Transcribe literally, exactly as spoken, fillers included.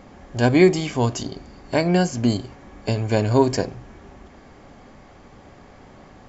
W D forty Agnes B and Van Houten